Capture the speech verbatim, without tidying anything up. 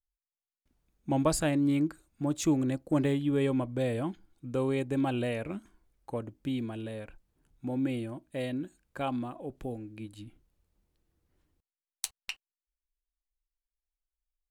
Mombasa en nying mochung' ne kuonde yueyo mabeyo, dho wedhe maler kod pi maler, momiyo en kama opong' gi ji.